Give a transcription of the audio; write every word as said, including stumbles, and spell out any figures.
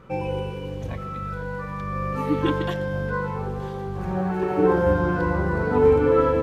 That could be better.